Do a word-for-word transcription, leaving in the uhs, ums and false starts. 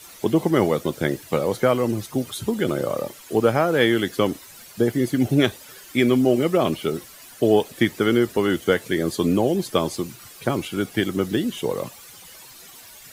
Och då kommer jag ihåg att man tänkte på det. Vad ska alla de här skogshuggarna göra? Och det här är ju liksom, det finns ju många, inom många branscher. Och tittar vi nu på utvecklingen så någonstans så kanske det till och med blir så då.